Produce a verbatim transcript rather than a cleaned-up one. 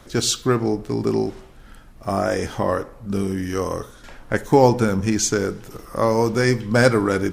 Just scribbled the little I Heart New York. I called him. He said, oh, they've met already.